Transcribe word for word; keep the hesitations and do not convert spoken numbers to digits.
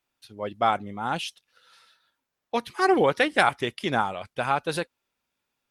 vagy bármi mást, ott már volt egy játékkínálat. Tehát ezek